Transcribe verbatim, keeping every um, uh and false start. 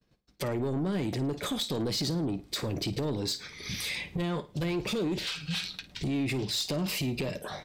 very well made, and the cost on this is only twenty dollars. Now, they include the usual stuff. You get